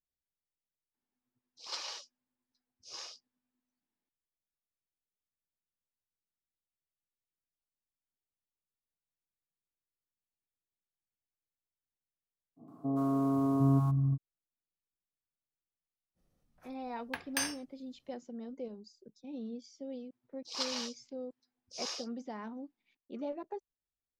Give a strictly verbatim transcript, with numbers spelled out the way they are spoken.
É algo que no momento a gente pensa, meu Deus, o que é isso? E por que isso é tão bizarro? E daí vai passando